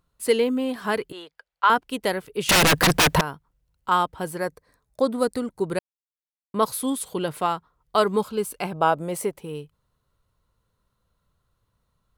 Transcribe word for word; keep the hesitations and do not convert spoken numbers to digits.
सिले में हर एक आपकी तरफ इशारा करता था। आप हज़रत क़ुदवतुल कुब्रा मख़सूस ख़ुलफ़ा और मुख़लिस अहबाब में से थे।